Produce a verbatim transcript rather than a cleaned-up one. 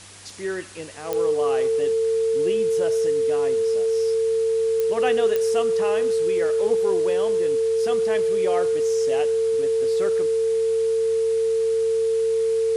Spirit in our life that leads us and guides us. Lord, I know that sometimes we are overwhelmed and sometimes we are beset with the circumstances